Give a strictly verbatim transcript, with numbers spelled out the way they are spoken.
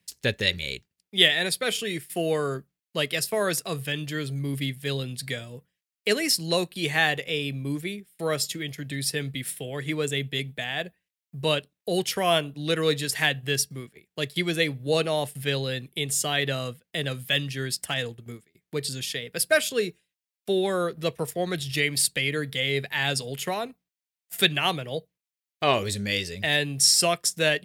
that they made. Yeah, and especially for, like, as far as Avengers movie villains go, at least Loki had a movie for us to introduce him before he was a big bad, but Ultron literally just had this movie. Like, he was a one-off villain inside of an Avengers titled movie, which is a shame, especially for the performance James Spader gave as Ultron. Phenomenal. Oh, it was amazing. And sucks that